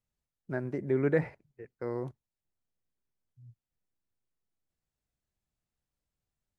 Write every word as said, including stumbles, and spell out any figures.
Nanti dulu deh gitu.